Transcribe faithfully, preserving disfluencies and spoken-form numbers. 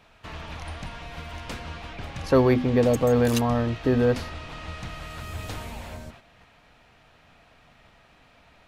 So we can get up early tomorrow and do this.